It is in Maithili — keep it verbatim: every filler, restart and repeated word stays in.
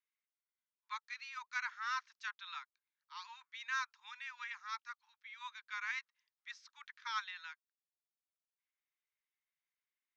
बकरी ओकर हाथ चटलक आ ओ बिना धोने ओहि हाथक उपयोग करैत बिस्कुट खा लेलक।